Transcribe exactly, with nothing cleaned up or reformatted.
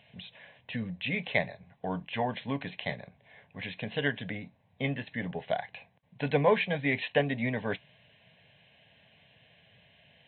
to G-canon, or George Lucas canon, which is considered to be indisputable fact. The demotion of the extended universe